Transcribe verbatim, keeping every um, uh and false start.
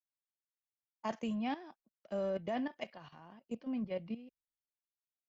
Artinya, eee, dana P K H itu menjadi